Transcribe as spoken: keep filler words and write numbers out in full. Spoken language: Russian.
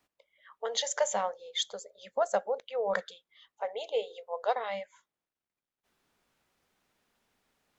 Он же сказал ей, что его зовут Георгий, фамилия его Гараев.